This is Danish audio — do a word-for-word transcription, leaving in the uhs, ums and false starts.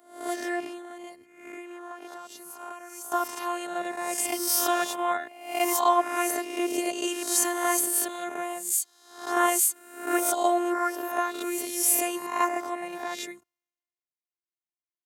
Soft Italian leather bags, and so much more. It is all priced at fifty to eighty percent less than similar brands. Plus, it's only worth the factories that you save ethical manufacturing.